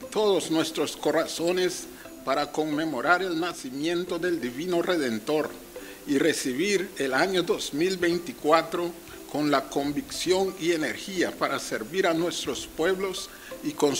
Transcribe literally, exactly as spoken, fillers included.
todos nuestros corazones para conmemorar el nacimiento del Divino Redentor y recibir el año dos mil veinticuatro con la convicción y energía para servir a nuestros pueblos y con